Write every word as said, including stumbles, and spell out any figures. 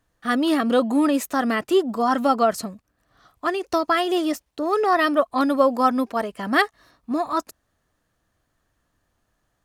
हामी हाम्रो गुणस्तरमाथि गर्व गर्छौँ अनि तपाईँले यस्तो नराम्रो अनुभव गर्नुपरेकामा म अ